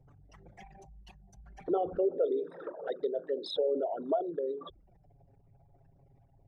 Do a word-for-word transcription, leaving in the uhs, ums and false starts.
Not totally. I can attend sauna on Monday.